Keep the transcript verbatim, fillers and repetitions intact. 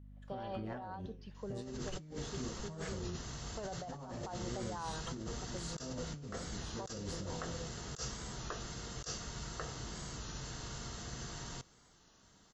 tenera, tutti i colori tutti, poi vabbè la campagna italiana, ma